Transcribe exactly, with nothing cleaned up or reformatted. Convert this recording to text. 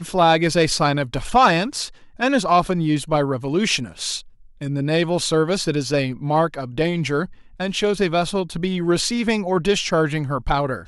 The flag is a sign of defiance and is often used by revolutionists. In the naval service, it is a mark of danger and shows a vessel to be receiving or discharging her powder.